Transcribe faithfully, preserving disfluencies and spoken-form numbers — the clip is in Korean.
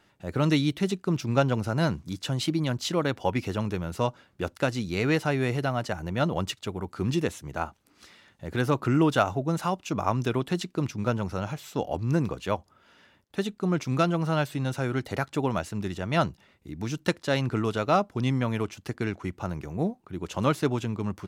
그런데 이 퇴직금 중간정산은 이천십이 년 칠월에 법이 개정되면서 몇 가지 예외 사유에 해당하지 않으면 원칙적으로 금지됐습니다. 그래서 근로자 혹은 사업주 마음대로 퇴직금 중간정산을 할 수 없는 거죠. 퇴직금을 중간정산할 수 있는 사유를 대략적으로 말씀드리자면 이 무주택자인 근로자가 본인 명의로 주택을 구입하는 경우, 그리고 전월세 보증금을